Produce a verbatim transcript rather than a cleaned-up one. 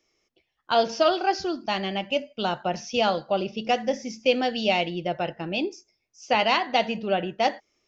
El sòl resultant en aquest Pla Parcial Qualificat de Sistema Viari i d'Aparcaments serà de titularitat